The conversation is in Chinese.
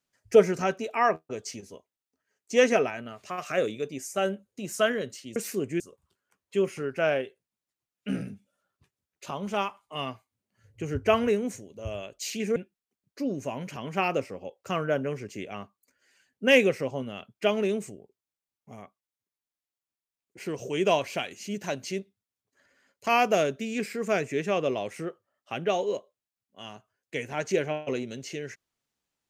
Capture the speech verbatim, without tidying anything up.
这是他第二个妻子。接下来呢，他还有一个第三第三任妻子四君子，就是在长沙啊，就是张灵甫的七十驻防长沙的时候，抗日战争时期啊，那个时候呢，张灵甫啊是回到陕西探亲，他的第一师范学校的老师韩兆鄂啊，给他介绍了一门亲事。